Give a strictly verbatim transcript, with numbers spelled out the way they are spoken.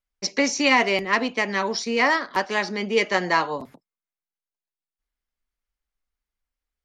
Espeziearen habitat nagusia Atlas mendietan dago.